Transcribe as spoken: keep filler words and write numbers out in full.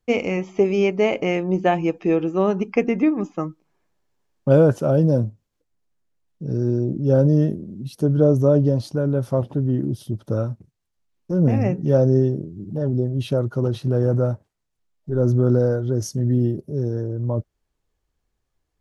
e, seviyede e, mizah yapıyoruz. Ona dikkat ediyor musun? Evet, aynen. Ee, Yani işte biraz daha gençlerle farklı bir üslupta, değil mi? Evet. Yani ne bileyim iş arkadaşıyla ya da biraz böyle resmi bir e,